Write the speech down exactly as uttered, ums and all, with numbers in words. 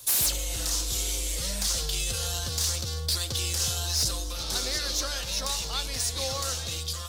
I'm here to try and trump Javi's score.